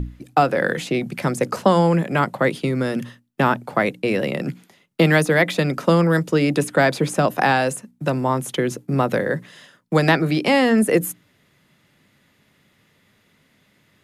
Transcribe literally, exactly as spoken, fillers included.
other. She becomes a clone, not quite human, not quite alien. In Resurrection, Clone Ripley describes herself as the monster's mother. When that movie ends, it's